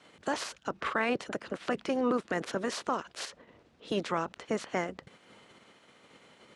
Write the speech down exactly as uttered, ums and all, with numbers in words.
Thus a prey to the conflicting movements of his thoughts, he dropped his head.